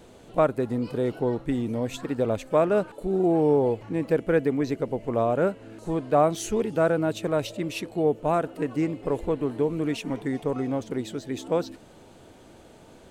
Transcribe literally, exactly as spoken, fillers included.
parte dintre copiii noștri de la școală cu un interpret de muzică populară, cu dansuri, dar în același timp și cu o parte din prohodul Domnului și Mântuitorului nostru Iisus Hristos.